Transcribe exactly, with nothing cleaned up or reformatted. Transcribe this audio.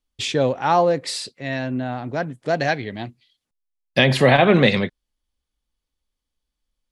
show, Alex, and uh, I'm glad glad to have you here, man. Thanks for having me.